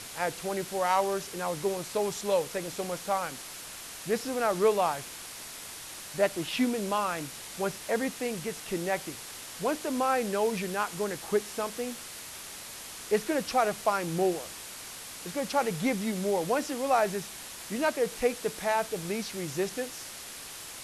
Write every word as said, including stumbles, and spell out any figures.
I had twenty-four hours, and I was going so slow, taking so much time. This is when I realized that the human mind, once everything gets connected, once the mind knows you're not going to quit something, it's going to try to find more. It's going to try to give you more. Once it realizes you're not going to take the path of least resistance,